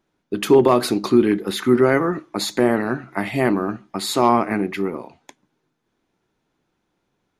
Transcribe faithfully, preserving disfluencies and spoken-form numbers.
The toolbox included a screwdriver, a spanner, a hammer, a saw and a drill.